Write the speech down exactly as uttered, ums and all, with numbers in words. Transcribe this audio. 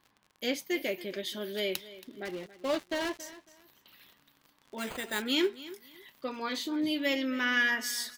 este que hay que resolver varias cosas, o este también. Como es un nivel más